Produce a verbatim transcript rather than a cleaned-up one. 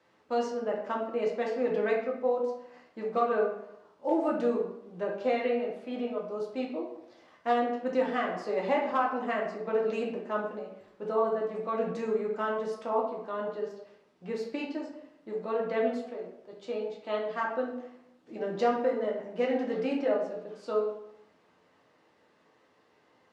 person in that company, especially your direct reports. You've got to overdo the caring and feeding of those people. And with your hands, so your head, heart and hands, you've got to lead the company with all of that you've got to do. You can't just talk, you can't just give speeches, you've got to demonstrate that change can happen. You know, jump in and get into the details if it's so